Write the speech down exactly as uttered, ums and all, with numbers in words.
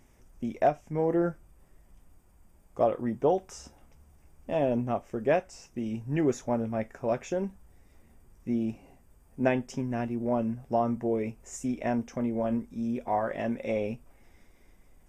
the F motor, got it rebuilt, and not forget the newest one in my collection, the nineteen ninety-one Lawnboy C M twenty-one E R M A.